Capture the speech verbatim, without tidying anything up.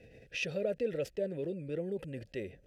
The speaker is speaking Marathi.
शहरातील रस्त्यांवरून मिरवणूक निघते.